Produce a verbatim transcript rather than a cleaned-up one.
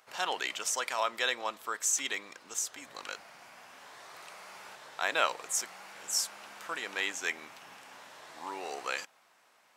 penalty, just like how I'm getting one for exceeding the speed limit. I know, it's a, it's a pretty amazing rule they